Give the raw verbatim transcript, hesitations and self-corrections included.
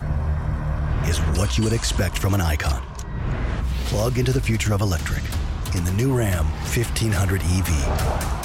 is what you would expect from an Icon. Plug into the future of electric in the new Ram fifteen hundred E V.